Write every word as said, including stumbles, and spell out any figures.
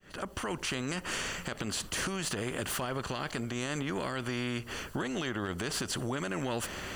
approaching. Happens Tuesday at five o'clock. And Deanne, you are the ringleader of this. It's Women in Wealth.